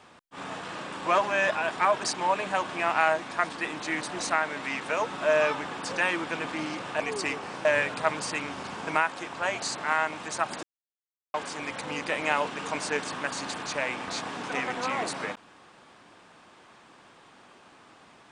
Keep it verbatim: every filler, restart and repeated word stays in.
Well, we're out this morning helping out our candidate in Dewsbury, Simon Reeville. Uh, we, today we're going to be uh, canvassing the marketplace, and this afternoon out in the community, getting out the Conservative message for change here in Dewsbury.